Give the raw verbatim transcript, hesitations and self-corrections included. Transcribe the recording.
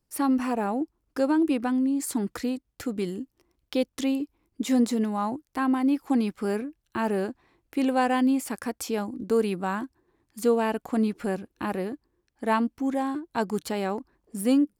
साम्भारआव गोबां बिबांनि संख्रि थुबिल, केट्रि, झुन्झुनुआव तामानि खनिफोर आरो भीलवाड़ानि साखाथियाव दरिबा, जवार खनिफोर आरो रामपुरा अगुचायाव जिंक